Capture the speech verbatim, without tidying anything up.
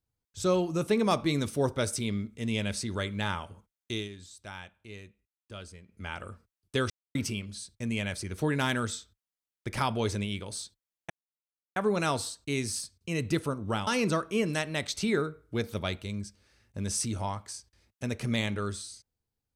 So the thing about being the fourth best team in the N F C right now is that it doesn't matter. There's three teams in the N F C, the 49ers, the Cowboys, and the Eagles. Everyone else is in a different realm. Lions are in that next tier with the Vikings and the Seahawks and the Commanders